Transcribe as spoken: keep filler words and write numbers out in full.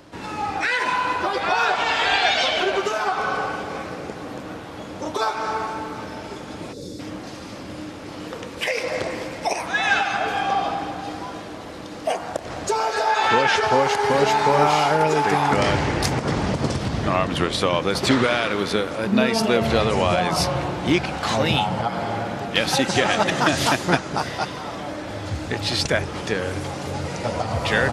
Push, push, push, push. Early down. Arms were soft. That's too bad. It was a, a nice lift otherwise. You can clean. Yes, you can. It's just that uh, jerk.